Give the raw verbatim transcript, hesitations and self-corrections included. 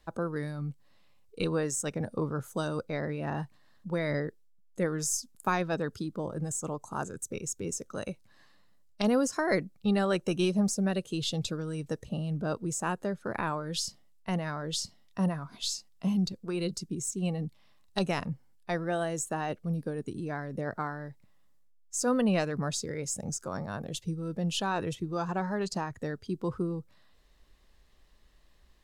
upper room. It was like an overflow area where there was five other people in this little closet space, basically. And it was hard. You know, like they gave him some medication to relieve the pain, but we sat there for hours and hours and hours and waited to be seen. And again, I realized that when you go to the E R, there are so many other more serious things going on. There's people who have been shot. There's people who had a heart attack. There are people who